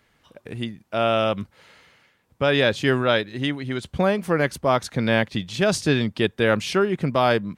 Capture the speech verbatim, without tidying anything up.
He, um, but yes, you're right. He he was playing for an Xbox Connect. He just didn't get there. I'm sure you can buy